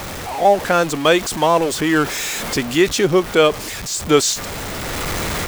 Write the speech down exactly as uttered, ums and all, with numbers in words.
all kinds of makes, models here to get you hooked up. The